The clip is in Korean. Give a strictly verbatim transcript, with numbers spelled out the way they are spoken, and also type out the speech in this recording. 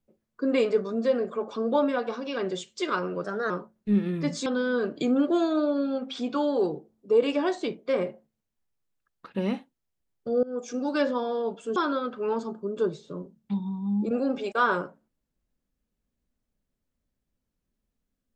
근데 인제 문제는 그걸 광범위하게 하기가 인제 쉽지가 않은 거잖아. 근데 음음. 지금은 인공비도 내리게 할 수 있대. 그래? 어 중국에서 무슨 하는 동영상 본 적 있어. 어. 인공비가